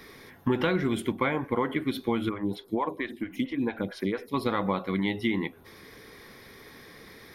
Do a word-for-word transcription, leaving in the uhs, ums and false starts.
Мы также выступаем против использования спорта исключительно как средства зарабатывания денег.